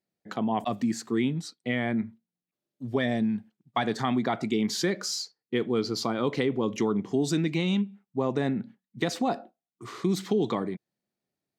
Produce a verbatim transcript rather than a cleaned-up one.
come off of these screens. And when by the time we got to game six, it was just like, okay, well, Jordan Poole's in the game. Well, then guess what? Who's Poole guarding?